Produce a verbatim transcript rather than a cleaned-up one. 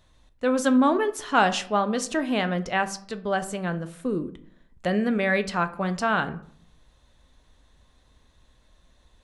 There was a moment's hush while Mister Hammond asked a blessing on the food. Then the merry talk went on.